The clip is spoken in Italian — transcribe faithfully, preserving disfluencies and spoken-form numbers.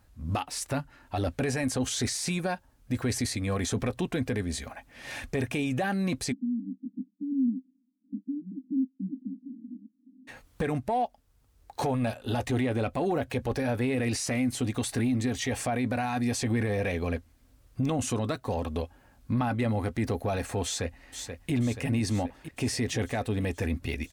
Basta alla presenza ossessiva di questi signori, soprattutto in televisione, perché i danni psicologici per un po' con la teoria della paura che poteva avere il senso di costringerci a fare i bravi, a seguire le regole. Non sono d'accordo, ma abbiamo capito quale fosse il meccanismo che si è cercato di mettere in piedi.